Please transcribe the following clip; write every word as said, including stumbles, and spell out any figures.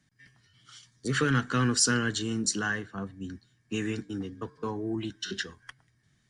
Different accounts of Sarah Jane's life have been given in the Doctor Who literature.